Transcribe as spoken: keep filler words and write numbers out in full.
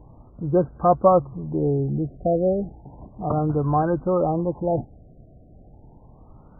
You just pop out the discover around the monitor and the cluster.